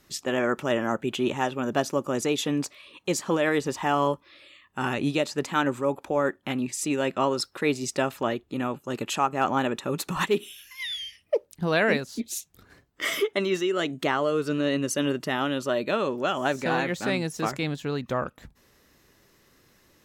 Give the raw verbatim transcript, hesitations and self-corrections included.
that I've ever played in an R P G. It has one of the best localizations. It's hilarious as hell. Uh, you get to the town of Rogueport, and you see, like, all this crazy stuff, like, you know, like a chalk outline of a toad's body. Hilarious. and, you, and you see, like, gallows in the in the center of the town, and it's like, oh, well, I've so got... So what you're I'm saying is far. This game is really dark.